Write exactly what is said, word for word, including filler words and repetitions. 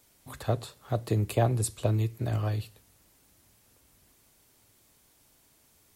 hat, hat den Kern des Planeten erreicht.